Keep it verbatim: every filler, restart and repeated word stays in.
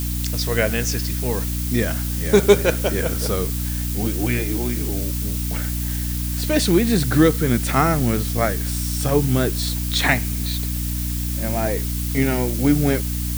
That's why I got an N sixty-four. Yeah, yeah, yeah. yeah. So we, we, we, we, especially we just grew up in a time where it's like so much changed, and like you know we went